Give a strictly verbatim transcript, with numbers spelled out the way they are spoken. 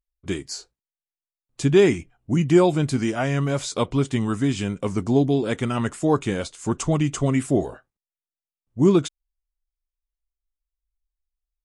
Dates. Today, we delve into the I M F's uplifting revision of the global economic forecast for twenty twenty-four. We'll